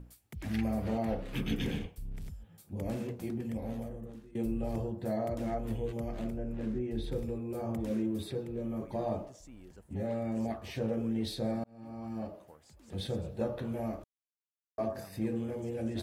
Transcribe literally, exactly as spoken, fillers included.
أما بعد وعن ابن عمر رضي الله تعالى عنهما أن النبي صلى الله عليه وسلم قال يا معشر النساء تصدقنا أكثرن من